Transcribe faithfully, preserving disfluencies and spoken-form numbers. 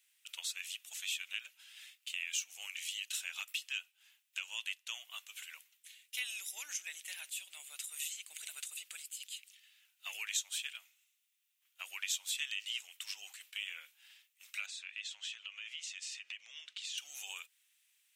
dans sa vie professionnelle, qui est souvent une vie très rapide, d'avoir des temps un peu plus lents. Quel rôle joue la littérature dans votre vie, y compris dans votre vie politique ? Un rôle essentiel. Un rôle essentiel. Les livres ont toujours occupé une place essentielle dans ma vie. C'est, c'est des mondes qui s'ouvrent